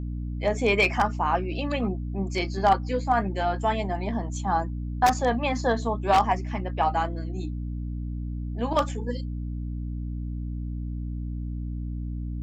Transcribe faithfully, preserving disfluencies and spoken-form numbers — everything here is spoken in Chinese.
而且也得看法语，因为你你自己知道，就算你的专业能力很强，但是面试的时候主要还是看你的表达能力。如果除非